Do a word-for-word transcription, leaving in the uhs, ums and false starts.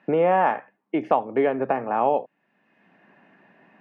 เนี่ยอีกสองเดือนจะแต่งแล้ว